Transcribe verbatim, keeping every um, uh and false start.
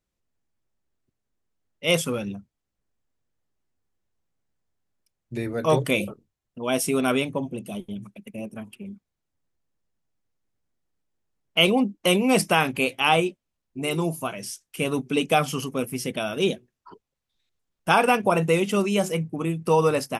Eso es verdad. Dime tú. Ok, te voy a decir una bien complicada ya, para que te quede tranquilo. En un, en un estanque hay nenúfares que duplican su superficie cada día. Tardan cuarenta y ocho días en cubrir todo el estanque.